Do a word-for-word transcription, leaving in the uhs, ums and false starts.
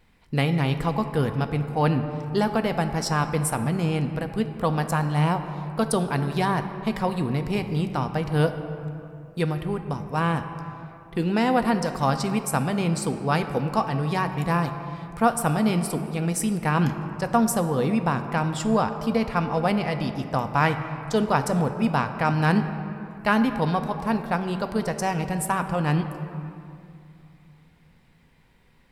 ไหนๆเขาก็เกิดมาเป็นคนแล้วก็ได้บรรพชาเป็นสามเณรประพฤติพรหมจรรย์แล้วก็จงอนุญาตให้เขาอยู่ในเพศนี้ต่อไปเถอะยมทูตบอกว่าถึงแม้ว่าท่านจะขอชีวิตสามเณรสุไว้ผมก็อนุญาตไม่ได้เพราะสามเณรสุยังไม่สิ้นกรรมจะต้องเสวยวิบากกรรมชั่วที่ได้ทำเอาไว้ในอดีตอีกต่อไปจนกว่าจะหมดวิบากกรรมนั้นการที่ผมมาพบท่านครั้งนี้ก็เพื่อจะแจ้งให้ท่านทราบเท่านั้น